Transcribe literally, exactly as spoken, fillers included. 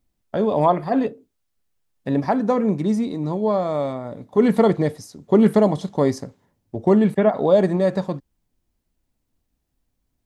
ايوه، هو على محل اللي محل الدوري الانجليزي ان هو كل الفرق بتنافس، وكل الفرق ماتشات كويسه، وكل الفرق وارد ان هي تاخد.